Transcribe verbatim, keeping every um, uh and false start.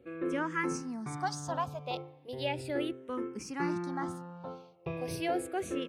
上半身を少し反らせて右足を一歩後ろへ引きます。腰を少し